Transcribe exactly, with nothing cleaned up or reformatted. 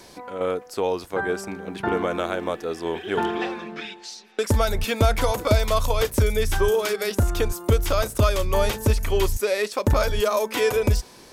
äh, zu Hause vergessen und ich bin in meiner Heimat, also jo. Nix meine Kinderkörper, ey, mach heute nicht so, ey, welches Kind ist bitte eins Komma dreiundneunzig groß, ey, ich verpeile ja okay, denn ich